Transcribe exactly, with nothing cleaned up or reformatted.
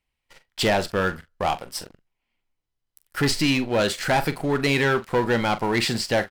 Jasberg Robinson. Christie was traffic coordinator, program operations